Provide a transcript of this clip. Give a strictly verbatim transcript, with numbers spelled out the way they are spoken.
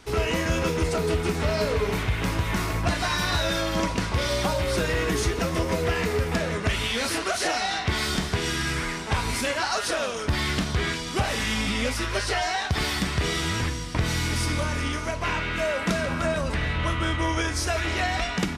See what you rap out, well, well, well, when we're moving, so yeah.